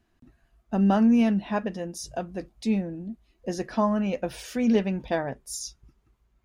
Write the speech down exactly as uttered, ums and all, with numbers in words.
Among the inhabitants of the dune is a colony of free-living parrots.